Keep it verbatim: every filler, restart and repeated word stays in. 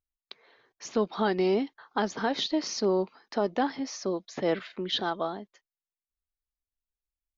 صبحانه از هشت صبح تا ده صبح سرو میشود.